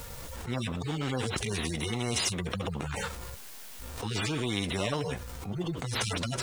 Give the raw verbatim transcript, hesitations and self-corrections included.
необдуманное воспроизведение себе подобных. Лживые идеалы будут насаждаться